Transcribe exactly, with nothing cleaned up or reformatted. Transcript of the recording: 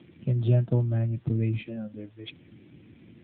and gentle manipulation of their vision.